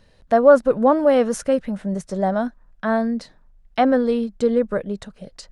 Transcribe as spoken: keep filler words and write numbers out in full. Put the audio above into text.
There was but one way of escaping from this dilemma, and Emily deliberately took it.